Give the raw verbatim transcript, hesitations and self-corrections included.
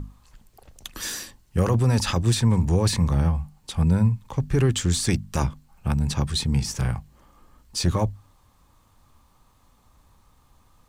여러분의 자부심은 무엇인가요? 저는 커피를 줄 수 있다 라는 자부심이 있어요. 직업,